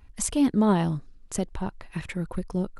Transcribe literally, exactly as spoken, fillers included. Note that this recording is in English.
"A scant mile," said Puck after a quick look.